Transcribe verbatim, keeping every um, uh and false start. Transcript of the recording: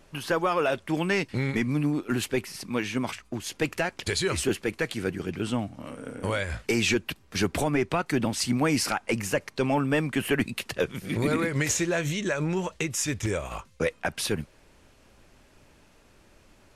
de savoir la tournée. Mmh. Mais nous, le spectacle, moi je marche au spectacle. C'est sûr. Et ce spectacle, il va durer deux ans. Euh, ouais. Et je je promets pas que dans six mois, il sera exactement le même que celui que tu as vu. Ouais, ouais, mais c'est la vie, l'amour, et cetera. Ouais, absolument.